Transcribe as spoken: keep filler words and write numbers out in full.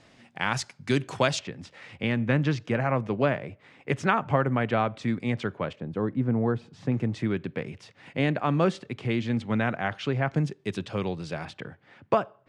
Ask good questions, and then just get out of the way. It's not part of my job to answer questions, or even worse, sink into a debate. And on most occasions when that actually happens, it's a total disaster. But